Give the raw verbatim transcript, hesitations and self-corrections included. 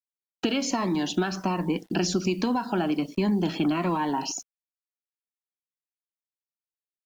Tres años más tarde resucitó bajo la dirección de Genaro Alas.